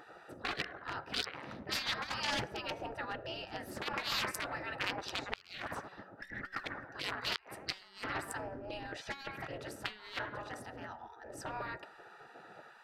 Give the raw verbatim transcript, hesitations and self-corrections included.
Okay. Then the only other thing I think there would be is somewhere in a country. There's some new shops that are just, they're just available. And so